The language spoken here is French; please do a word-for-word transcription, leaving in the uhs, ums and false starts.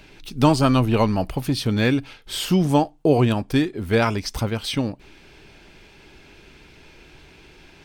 dans un environnement professionnel souvent orienté vers l'extraversion.